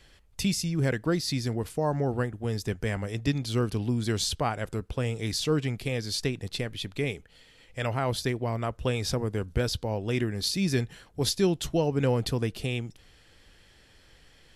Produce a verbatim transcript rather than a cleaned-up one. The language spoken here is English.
T C U had a great season with far more ranked wins than Bama and didn't deserve to lose their spot after playing a surging Kansas State in a championship game. And Ohio State, while not playing some of their best ball later in the season, was still twelve and oh until they came